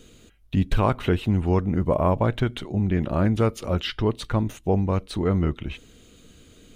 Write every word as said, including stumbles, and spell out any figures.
Die Tragflächen wurden überarbeitet, um den Einsatz als Sturzkampfbomber zu ermöglichen.